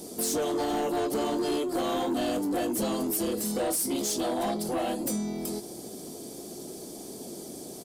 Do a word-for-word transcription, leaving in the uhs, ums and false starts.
Przewodony komet pędzący w kosmiczną otchłań.